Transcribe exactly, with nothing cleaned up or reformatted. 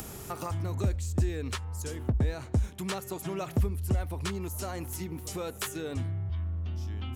Hat ne Rückstehen. Safe. Ja, du machst aus null acht fünfzehn einfach minus eins sieben vierzehn. Schön.